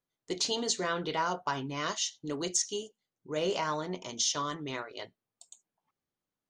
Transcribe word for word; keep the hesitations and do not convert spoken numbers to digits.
The team is rounded out by Nash, Nowitzki, Ray Allen and Shawn Marion.